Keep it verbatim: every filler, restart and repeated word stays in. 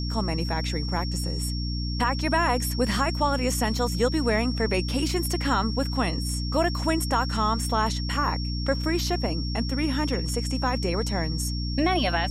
manufacturing practices. Pack your bags with high-quality essentials you'll be wearing for vacations to come with Quince. Go to quince.com slash pack for free shipping and three sixty-five day returns. Many of us